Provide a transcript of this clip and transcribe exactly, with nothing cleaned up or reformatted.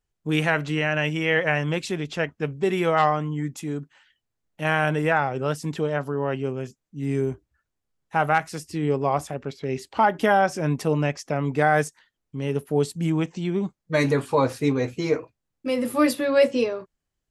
we have Gianna here, and make sure to check the video out on YouTube. And yeah, listen to it everywhere you you have access to your Lost Hyperspace podcast. Until next time, guys, may the Force be with you. May the Force be with you. May the Force be with you.